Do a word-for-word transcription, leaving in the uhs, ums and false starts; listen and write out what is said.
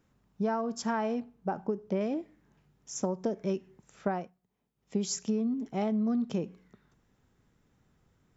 Yao Cai Bak Kut Teh, Salted Egg Fried Fish Skin and Mooncake.